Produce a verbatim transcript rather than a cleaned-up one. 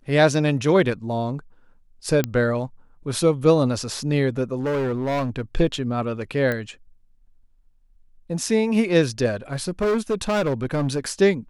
"He hasn't enjoyed it long," said Beryl, with so villainous a sneer that the lawyer longed to pitch him out of the carriage. "And seeing he is dead, I suppose the title becomes extinct,"